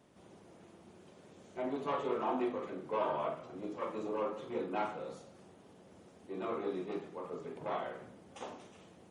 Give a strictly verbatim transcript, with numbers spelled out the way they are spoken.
And you thought you were an omnipotent God, and you thought these were all trivial matters. You never really did what was required.